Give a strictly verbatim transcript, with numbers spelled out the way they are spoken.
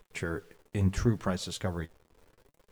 in true price discovery